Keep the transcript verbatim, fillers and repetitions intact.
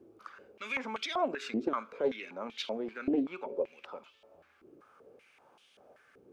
那为什么这样的形象它也能成为一个内衣广告模特呢？